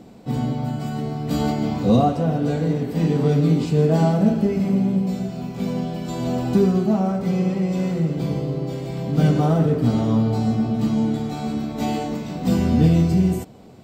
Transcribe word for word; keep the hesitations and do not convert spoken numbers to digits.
आजा लड़े फिर वही शरारतें, तू भागे मैं मार खाऊं।